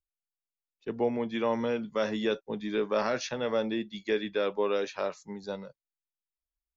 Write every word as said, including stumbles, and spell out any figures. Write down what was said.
که با مدیر عامل و هیئت مدیره و هر شنونده دیگری درباره‌اش حرف میزند.